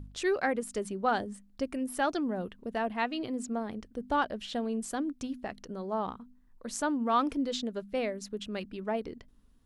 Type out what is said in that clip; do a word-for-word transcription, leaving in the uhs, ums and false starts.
True artist as he was, Dickens seldom wrote without having in his mind the thought of showing some defect in the law, or some wrong condition of affairs which might be righted.